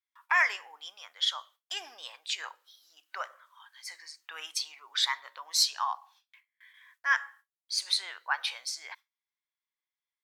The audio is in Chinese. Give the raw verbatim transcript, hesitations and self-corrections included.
二零五零年的时候，一年就有一亿吨哦，那这个是堆积如山的东西哦。那是不是完全是